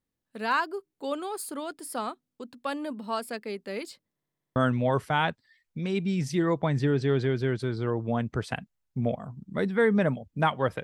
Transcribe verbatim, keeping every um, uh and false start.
राग कोनो स्रोतसँ उत्पन्न भऽ सकैत अछि. Burn more fat, maybe zero point zero zero zero zero zero one percent more. Right? It's very minimal, not worth it.